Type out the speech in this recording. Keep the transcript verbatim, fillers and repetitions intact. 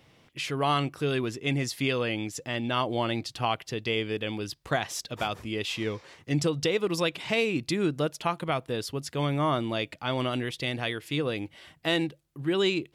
Sharon clearly was in his feelings and not wanting to talk to David and was pressed about the issue until David was like, hey, dude, let's talk about this. What's going on? Like, I want to understand how you're feeling. And really,